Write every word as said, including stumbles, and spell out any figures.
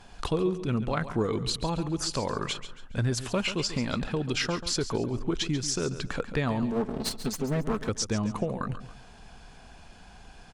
clothed in a black robe spotted with stars, and his fleshless hand held the sharp sickle with which he is said to cut down mortals as the reaper cuts down corn.